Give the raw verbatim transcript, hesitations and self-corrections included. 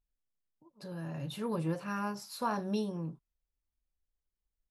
对，其实我觉得他算命。